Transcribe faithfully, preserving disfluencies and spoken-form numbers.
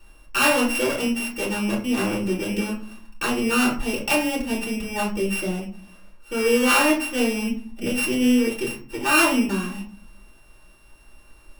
I was so interested on looking out of the window, I did not pay any attention to what they said. So we watched raining, and the city was just flying by.